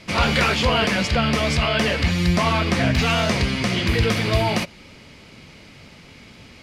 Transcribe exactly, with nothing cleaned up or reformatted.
Engagement ist dann aus einem Wagen erklang, im Mittelfinger